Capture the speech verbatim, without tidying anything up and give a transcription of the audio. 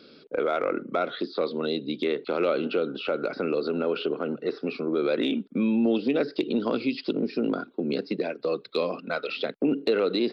به هر حال برخی سازمان‌های دیگه که حالا اینجا شاید اصلا لازم نباشه بخوایم اسمشون رو ببریم، موضوع این است که اینها هیچ کدومشون محکومیتی در دادگاه نداشتن. اون اراده